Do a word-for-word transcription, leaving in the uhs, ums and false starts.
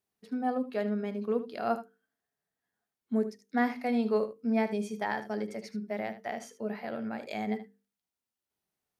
Jos mä menen lukioon, niin mä menen niinku lukioon. Mut mä ehkä niinku mietin sitä, että valitseks mä periaatteessa urheilun vai en.